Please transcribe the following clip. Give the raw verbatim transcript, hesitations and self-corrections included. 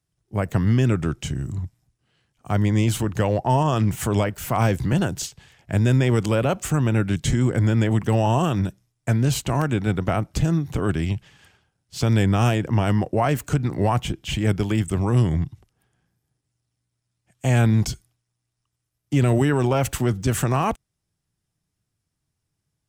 like a minute or two. I mean, these would go on for like five minutes, and then they would let up for a minute or two, and then they would go on. And this started at about ten thirty Sunday night. My wife couldn't watch it. She had to leave the room. And, you know, we were left with different options.